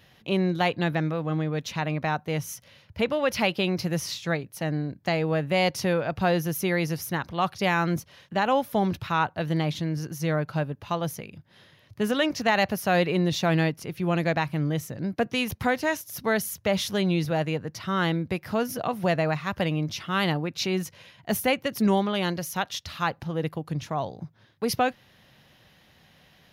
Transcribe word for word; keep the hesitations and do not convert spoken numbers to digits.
In late November, when we were chatting about this, people were taking to the streets and they were there to oppose a series of snap lockdowns. That all formed part of the nation's zero COVID policy. There's a link to that episode in the show notes if you want to go back and listen. But these protests were especially newsworthy at the time because of where they were happening in China, which is a state that's normally under such tight political control. We spoke